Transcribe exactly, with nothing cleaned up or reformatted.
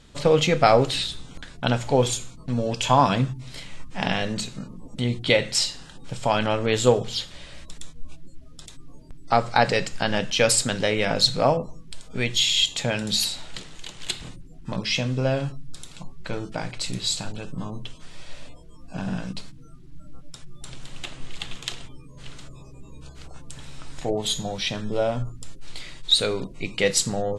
told you about, and of course more time, and you get the final result. I've added an adjustment layer as well, which turns motion blur. I'll go back to standard mode and force motion blur, so it gets more